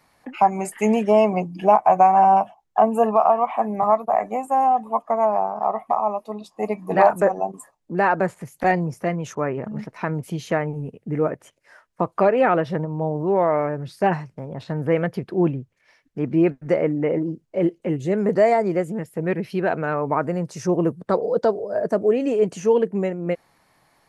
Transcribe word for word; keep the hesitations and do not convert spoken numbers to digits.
حمستني جامد. لا ده انا انزل بقى، اروح النهارده اجازه، بفكر اروح بقى على طول اشترك لا دلوقتي ب... ولا انزل؟ لا بس استني استني شوية، ما مم. تتحمسيش يعني دلوقتي. فكري علشان الموضوع مش سهل يعني، عشان زي ما انتي بتقولي اللي بيبدأ ال... ال... ال- الجيم ده يعني لازم يستمر فيه بقى. ما وبعدين انت شغلك، طب طب طب قولي لي انت شغلك من من